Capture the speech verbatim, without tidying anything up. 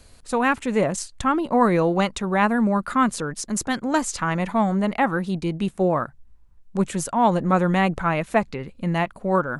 So after this, Tommy Oriole went to rather more concerts and spent less time at home than ever he did before, which was all that Mother Magpie effected in that quarter.